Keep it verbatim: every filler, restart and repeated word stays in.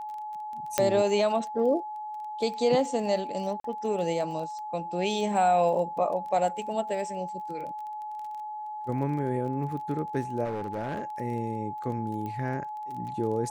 Sí, Pero digamos tú, ¿qué quieres en el, en un futuro, digamos, con tu hija o, o pa- o para ti, cómo te ves en un futuro? ¿cómo me veo en un futuro? Pues la verdad, eh, con mi hija, yo